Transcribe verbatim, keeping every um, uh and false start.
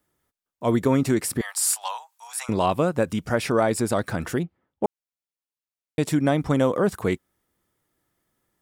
Are we going to experience slow, oozing lava that depressurizes our country? Or a magnitude nine point oh earthquake